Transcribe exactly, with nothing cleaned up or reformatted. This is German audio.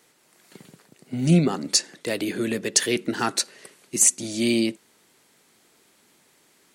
Niemand, der die Höhle betreten hat, ist je